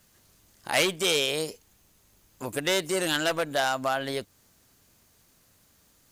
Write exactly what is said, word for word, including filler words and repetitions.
అయితే ఒకటే తీరు కనబడ్డా వాళ్ళ